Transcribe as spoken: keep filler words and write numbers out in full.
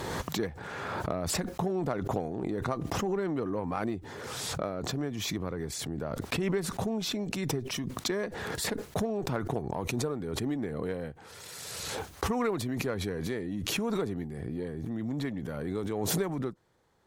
축제, 아, 새콩달콩, 예, 각 프로그램별로 많이 아, 참여해 주시기 바라겠습니다. 케이비에스 콩신기 대축제 새콩달콩. 아, 괜찮은데요. 재밌네요. 예. 프로그램을 재밌게 하셔야지. 이 키워드가 재밌네. 예, 문제입니다. 이거 좀 수뇌부들